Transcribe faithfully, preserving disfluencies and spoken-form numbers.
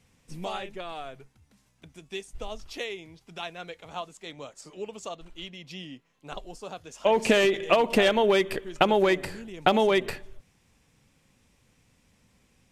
My god. This does change the dynamic of how this game works. All of a sudden, E D G now also have this... Okay, okay, I'm awake. I'm awake. I'm awake.